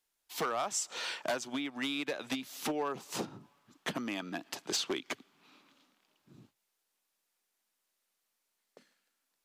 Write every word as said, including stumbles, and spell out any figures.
for us as we read the fourth commandment this week.